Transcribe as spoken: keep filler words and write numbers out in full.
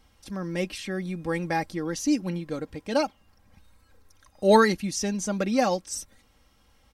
customer, make sure you bring back your receipt when you go to pick it up. Or if you send somebody else,